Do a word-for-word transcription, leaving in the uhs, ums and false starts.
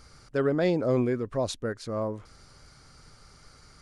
There remain only the prospects of